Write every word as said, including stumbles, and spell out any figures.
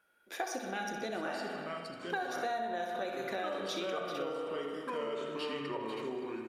Excessive amount of dinnerware. Excessive amount of dinnerware. First then an earthquake occurred and she dropped jewelry. Earthquake occurred and she dropped jewelry.